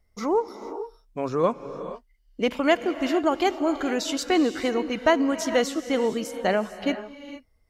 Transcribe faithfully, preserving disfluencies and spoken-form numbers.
Bonjour. Bonjour. Les premières conclusions de l'enquête montrent que le suspect ne présentait pas de motivation terroriste. Alors, quelle